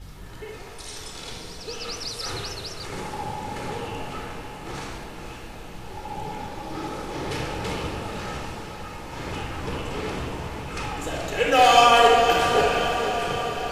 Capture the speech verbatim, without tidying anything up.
Denied!